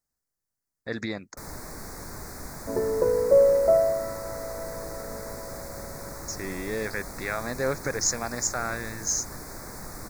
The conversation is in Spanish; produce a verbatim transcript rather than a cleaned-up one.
El viento. Sí, efectivamente, uy, pero este man está es